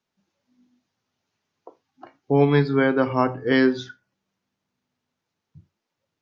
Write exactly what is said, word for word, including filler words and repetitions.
Home is where the heart is.